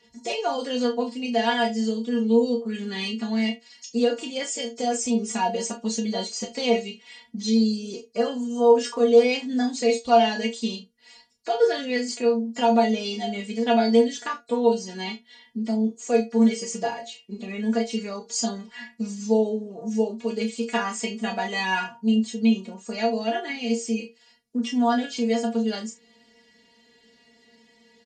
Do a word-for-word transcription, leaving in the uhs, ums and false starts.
tem outras oportunidades, outros lucros, né? Então é. E eu queria ser, ter assim, sabe, essa possibilidade que você teve de eu vou escolher não ser explorada aqui. Todas as vezes que eu trabalhei na minha vida, eu trabalho desde os catorze, né? Então foi por necessidade. Então eu nunca tive a opção, vou, vou poder ficar sem trabalhar, minto, minto. Então foi agora, né? Esse último ano eu tive essa possibilidade.